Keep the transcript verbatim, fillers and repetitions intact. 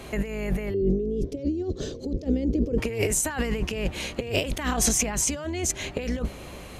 De, del ministerio, justamente porque sabe de que eh, estas asociaciones es lo